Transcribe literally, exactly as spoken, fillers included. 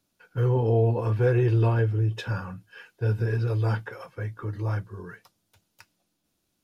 Overall a very lively town, though there is a lack of a good library.